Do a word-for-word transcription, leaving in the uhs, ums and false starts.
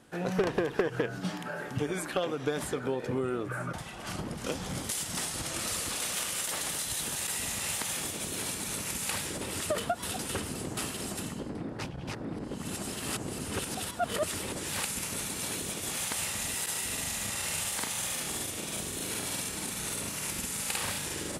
This is called the best of both worlds.